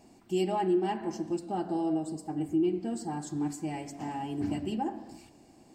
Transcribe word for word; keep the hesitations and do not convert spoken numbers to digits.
Quiero animar, por supuesto, a todos los establecimientos a sumarse a esta iniciativa